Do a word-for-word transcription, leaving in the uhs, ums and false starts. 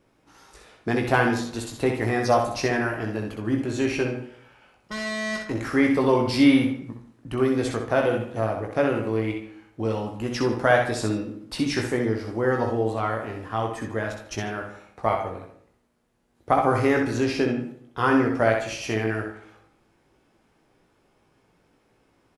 Many times just to take your hands off the chanter and then to reposition and create the low G, doing this repeti- uh, repetitively will get you in practice and teach your fingers where the holes are and how to grasp the chanter properly. Proper hand position on your practice chanter